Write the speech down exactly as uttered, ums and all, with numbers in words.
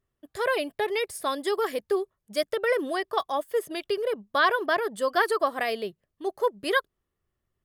ଥର ଇଣ୍ଟର୍‌ନେଟ୍ ସଂଯୋଗ ହେତୁ ଯେତେବେଳେ ମୁଁ ଏକ ଅଫିସ୍ ମିଟିଂରେ ବାରମ୍ବାର ଯୋଗାଯୋଗ ହରାଇଲି, ମୁଁ ଖୁବ୍ ବିରକ୍ତ